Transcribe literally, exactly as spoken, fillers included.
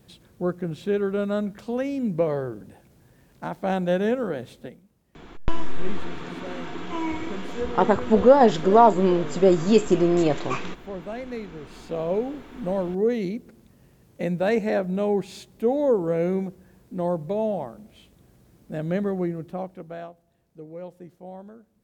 were considered an unclean bird. I find that interesting. А так пугаешь глазом, у тебя есть или нету. For they neither sow nor reap, and they have no storeroom nor barns. Now remember we talked about the wealthy farmer?